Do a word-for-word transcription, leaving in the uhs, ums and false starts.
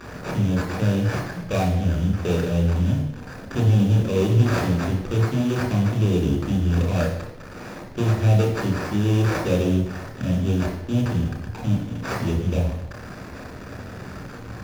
you know, sent by him for Elena, to whom he owed his sense of personal responsibility to his art. His habits of serious study and his intimate acquaintance with God.